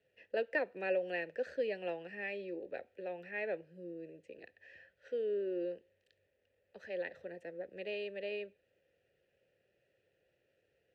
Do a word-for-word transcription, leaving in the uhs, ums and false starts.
แล้วกลับมาโรงแรมก็คือยังร้องไห้อยู่แบบร้องไห้แบบฮือจริงๆอ่ะคือโอเคหลายคนอาจจะแบบไม่ได้ไม่ได้